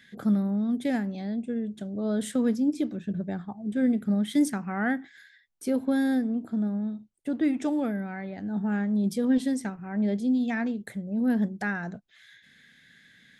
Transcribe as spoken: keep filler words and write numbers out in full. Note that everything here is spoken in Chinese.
可能这两年就是整个社会经济不是特别好，就是你可能生小孩儿、结婚，你可能就对于中国人而言的话，你结婚生小孩儿，你的经济压力肯定会很大的。